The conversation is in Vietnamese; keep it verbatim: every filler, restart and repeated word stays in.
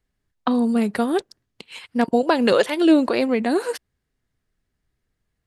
Oh my god, nó muốn bằng nửa tháng lương của em rồi đó.